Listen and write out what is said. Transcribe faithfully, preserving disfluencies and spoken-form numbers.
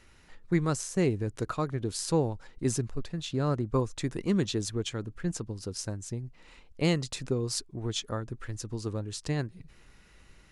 We must say that the cognitive soul is in potentiality both to the images which are the principles of sensing, and to those which are the principles of understanding.